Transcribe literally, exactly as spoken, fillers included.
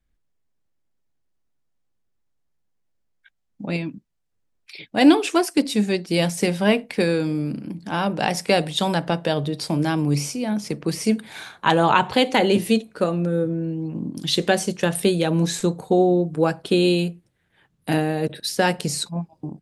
Oui. Ouais, non, je vois ce que tu veux dire. C'est vrai que, hum, ah, bah, est-ce que Abidjan n'a pas perdu de son âme aussi, hein, c'est possible. Alors après, tu as les villes comme, euh, je sais pas si tu as fait Yamoussoukro, Bouaké, euh, tout ça qui sont.